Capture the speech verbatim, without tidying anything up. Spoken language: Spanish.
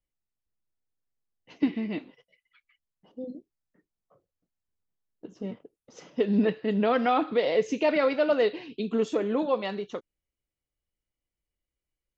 Sí. No, no, sí que había oído lo de, incluso en Lugo me han dicho